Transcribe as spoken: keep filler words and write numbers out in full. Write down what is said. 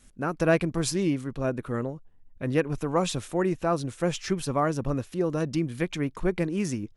"Not that I can perceive," replied the colonel, "and yet with the rush of forty thousand fresh troops of ours upon the field I deemed victory quick and easy.